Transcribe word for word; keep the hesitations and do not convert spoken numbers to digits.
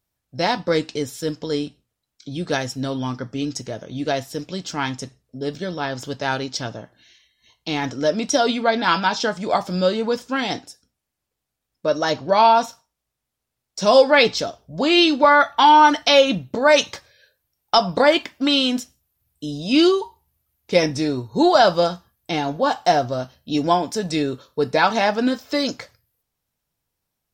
That break is simply you guys no longer being together. You guys simply trying to live your lives without each other. And let me tell you right now, I'm not sure if you are familiar with Friends, but like Ross told Rachel, we were on a break. A break means you can do whoever and whatever you want to do without having to think